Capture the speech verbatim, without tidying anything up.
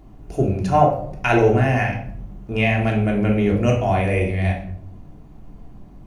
ผมชอบอโรมาเงี้ยมันมันมันมีแบบโน้ตออยอะไรอย่างเงี้ย